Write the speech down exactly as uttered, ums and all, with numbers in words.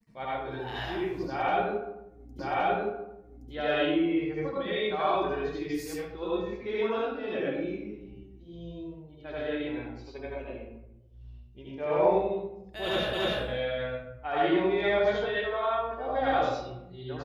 Faca positivo, usado, usado. E aí reformei e tal, durante esse tempo todo e fiquei morando nele ali em Itajaí, né? Santa Catarina. Então, poxa, poxa, é, aí eu me apaixonei pela ela, assim. E não